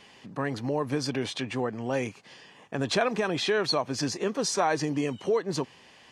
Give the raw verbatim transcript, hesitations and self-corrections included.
brings more visitors to Jordan Lake. And the Chatham County Sheriff's Office is emphasizing the importance of